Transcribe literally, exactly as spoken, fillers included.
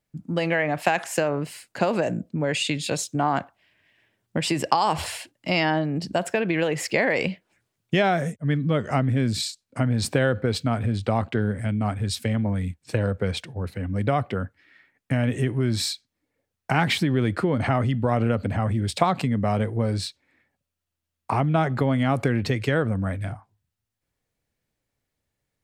lingering effects of COVID where she's just not, where she's off. And that's got to be really scary. Yeah. I mean, look, I'm his, I'm his therapist, not his doctor, and not his family therapist or family doctor. And it was actually really cool. And how he brought it up and how he was talking about it was, I'm not going out there to take care of them right now.